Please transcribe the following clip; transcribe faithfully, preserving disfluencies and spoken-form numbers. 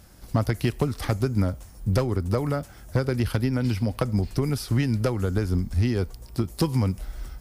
معناتها كي قلت حددنا دور الدولة، هذا اللي يخلينا نجم نقدموا بتونس وين الدولة لازم هي تضمن